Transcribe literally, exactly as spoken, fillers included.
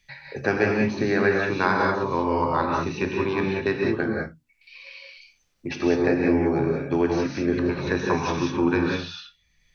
Também estive relacionado ao- à licenciatura em arquitetura. Isto é, tenho, dou a disciplina de concepção de estruturas